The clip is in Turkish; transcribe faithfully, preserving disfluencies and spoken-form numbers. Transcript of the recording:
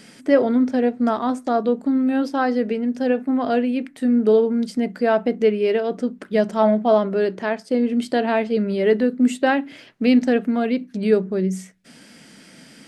de onun tarafına asla dokunmuyor. Sadece benim tarafımı arayıp tüm dolabımın içine kıyafetleri yere atıp yatağımı falan böyle ters çevirmişler. Her şeyimi yere dökmüşler. Benim tarafımı arayıp gidiyor polis.